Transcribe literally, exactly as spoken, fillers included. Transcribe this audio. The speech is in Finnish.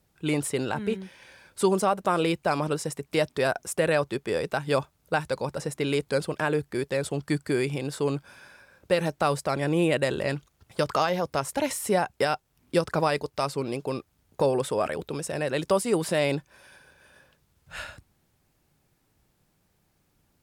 linssin läpi. Mm. Suhun saatetaan liittää mahdollisesti tiettyjä stereotypioita jo lähtökohtaisesti liittyen sun älykkyyteen, sun kykyihin, sun perhetaustaan ja niin edelleen, jotka aiheuttaa stressiä ja jotka vaikuttaa sun niin kuin koulusuoriutumiseen. Eli tosi usein